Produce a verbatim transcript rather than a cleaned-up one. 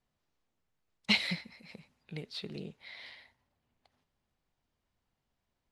Literally.